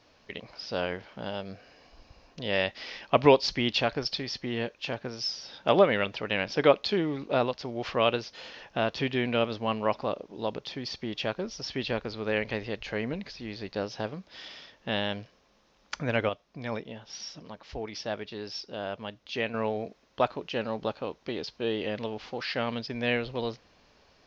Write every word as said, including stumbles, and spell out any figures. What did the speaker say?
So, um, yeah, I brought spear chuckers, two spear chuckers. Uh, let me run through it anyway. So I got two uh, lots of wolf riders, uh, two dune divers, one rock lobber, two spear chuckers. The spear chuckers were there in case he had treemen, because he usually does have them. Um, and then I got nearly yeah, something like forty savages. Uh, my general, Black Hawk General, Black Hawk B S B, and level four shamans in there, as well as